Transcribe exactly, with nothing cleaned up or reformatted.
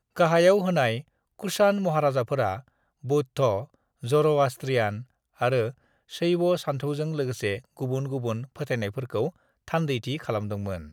गाहायाव होनाय कुषाण महाराजाफोरा बौद्ध, ज'र'आस्ट्रियान आरो शैव सानथौजों लोगोसे गुबुन गुबुन फोथायनायफोरखौ थान्दैथि खालामदोंमोन।